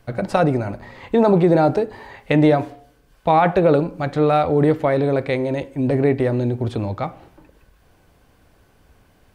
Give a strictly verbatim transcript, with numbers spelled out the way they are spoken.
ആക്കാൻ സാധിക്കുന്നതാണ്. ഇനി നമുക്ക് ഇതിനകത്ത് എന്ത് ചെയ്യാം, പാട്ടുകളും മറ്റുള്ള ഓഡിയോ ഫയലുകളൊക്കെ എങ്ങനെ ഇൻ്റഗ്രേറ്റ് ചെയ്യാമെന്നതിനെ കുറിച്ച് നോക്കാം.